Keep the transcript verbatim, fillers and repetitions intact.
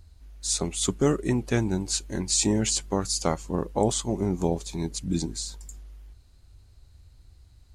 Some superintendents and senior support staff were also involved in its business.